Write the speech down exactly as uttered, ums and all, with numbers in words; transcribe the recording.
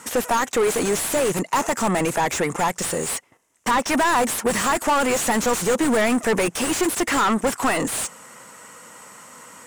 for factories that use safe and ethical manufacturing practices. Pack your bags with high-quality essentials you'll be wearing for vacations to come with Quince.